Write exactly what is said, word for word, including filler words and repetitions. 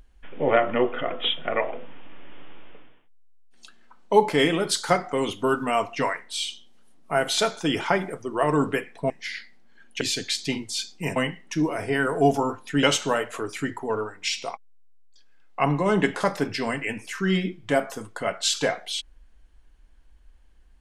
will have no cuts at all. Okay, let's cut those birdmouth joints. I have set the height of the router bit point sixteenths in point to a hair over three, just right for a three quarter inch stop. I'm going to cut the joint in three depth of cut steps.